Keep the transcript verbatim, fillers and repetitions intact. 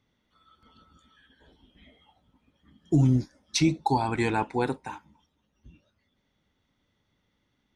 Un chico abrió la puerta.